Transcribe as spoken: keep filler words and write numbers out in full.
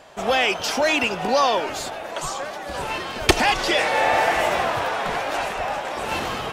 Way trading blows. Head kick.